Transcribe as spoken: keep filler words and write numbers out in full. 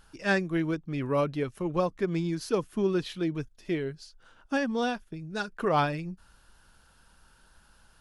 Be angry with me, Rodya, for welcoming you so foolishly with tears. I am laughing, not crying.